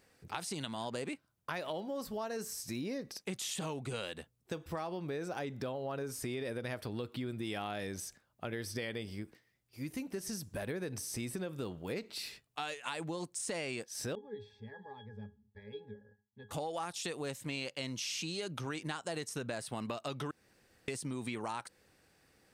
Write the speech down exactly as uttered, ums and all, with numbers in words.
I've seen them all, baby. I almost want to see it. It's so good. The problem is I don't want to see it and then I have to look you in the eyes, understanding you. You think this is better than Season of the Witch? I, I will say Silver Shamrock is a banger. Nicole watched it with me and she agreed, not that it's the best one, but agreed this movie rocks.